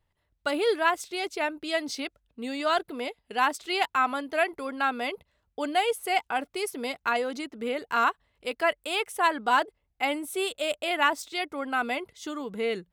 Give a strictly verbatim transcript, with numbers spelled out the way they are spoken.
पहिल राष्ट्रीय चैंपियनशिप न्यूयॉर्कमे राष्ट्रीय आमन्त्रण टूर्नामेंट उन्नैस सए अड़तीस मे आयोजित भेल आ एकर एक साल बाद एन सी ए ए राष्ट्रीय टूर्नामेंट शुरू भेल।